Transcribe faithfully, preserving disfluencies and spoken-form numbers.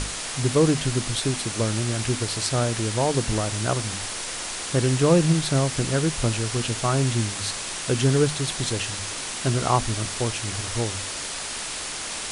devoted to the pursuits of learning and to the society of all the polite and elegant, had enjoyed himself in every pleasure which a fine genius, a generous disposition, and an opulent fortune could afford.